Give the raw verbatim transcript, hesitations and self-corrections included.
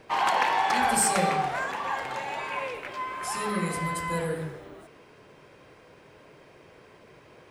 I have to say, scenery is much better